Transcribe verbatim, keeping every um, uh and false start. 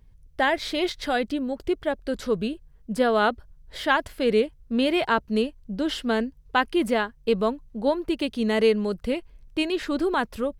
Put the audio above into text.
তার শেষ ছয়টি মুক্তিপ্রাপ্ত ছবি, জওয়াব, সাত ফেরে, মেরে আপনে, দুশমন, পাকিজা এবং গোমতী কে কিনারের মধ্যে তিনি শুধুমাত্র